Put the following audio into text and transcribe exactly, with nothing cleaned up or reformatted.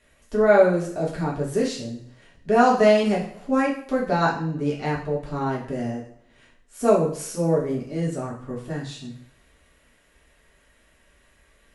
throes of composition, Belvane had quite forgotten the apple pie bed. So absorbing is our profession.